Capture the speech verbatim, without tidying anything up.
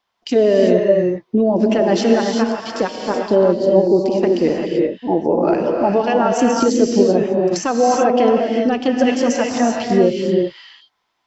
que nous, on veut que la machine reparte, qu'elle reparte euh, du bon côté. Fait que, on, va, euh, on va relancer juste pour, pour savoir dans quelle, dans quelle direction ça prend. Puis, euh,